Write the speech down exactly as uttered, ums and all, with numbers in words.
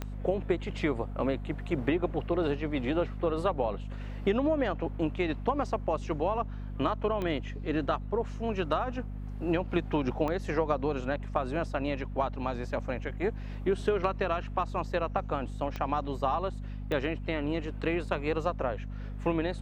competitiva, é uma equipe que briga por todas as divididas, por todas as bolas. E no momento em que ele toma essa posse de bola, naturalmente ele dá profundidade em amplitude com esses jogadores, né, que faziam essa linha de quatro mais esse à frente aqui, e os seus laterais passam a ser atacantes, são chamados alas, e a gente tem a linha de três zagueiros atrás. O Fluminense